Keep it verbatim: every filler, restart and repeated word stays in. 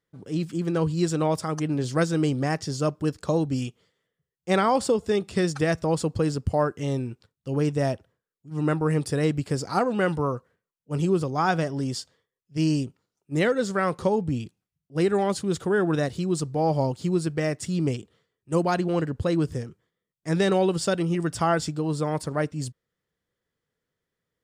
even though he is an all-time great and his resume matches up with Kobe. And I also think his death also plays a part in the way that we remember him today, because I remember when he was alive, at least, the narratives around Kobe later on to his career were that he was a ball hog. He was a bad teammate. Nobody wanted to play with him. And then all of a sudden he retires. He goes on to write these